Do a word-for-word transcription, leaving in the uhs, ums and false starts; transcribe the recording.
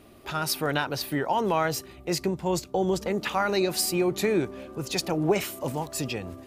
Pass for an atmosphere on Mars is composed almost entirely of C O two, with just a whiff of oxygen.